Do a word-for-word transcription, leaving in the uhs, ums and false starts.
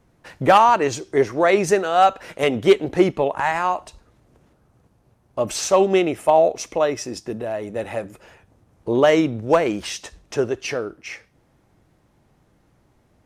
God is, is raising up and getting people out of so many false places today that have laid waste to the church.